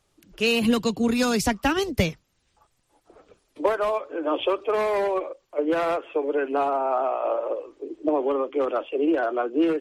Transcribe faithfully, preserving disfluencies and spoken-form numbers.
¿Qué es lo que ocurrió exactamente? Bueno, nosotros allá sobre la... no me acuerdo qué hora sería, a las diez